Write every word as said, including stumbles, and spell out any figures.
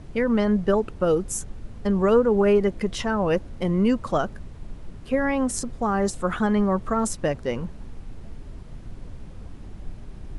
Here men built boats and rowed away to Keechawik and Nukluk, carrying supplies for hunting or prospecting.